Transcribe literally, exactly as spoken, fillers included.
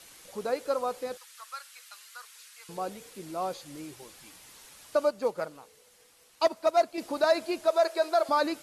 खुदाई करवाते हैं तो कब्र के अंदर उसके मालिक की लाश नहीं होती। तवज्जो करना, अब कब्र की खुदाई की, कब्र के अंदर मालिक